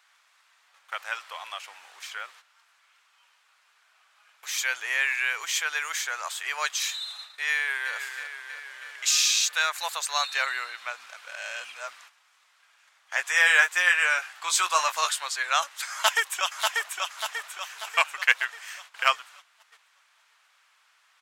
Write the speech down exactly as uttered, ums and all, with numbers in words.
Vad helt och annars om Israel? Israel är Israel är Israel alltså jag vet inte det är flottaste land jag gör men men det är det är går så alla folk som säger det. Okej. Jag